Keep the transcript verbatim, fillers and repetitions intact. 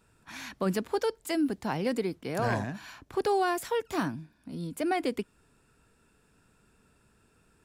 먼저 포도잼부터 알려드릴게요. 네. 포도와 설탕, 이 잼 만들 때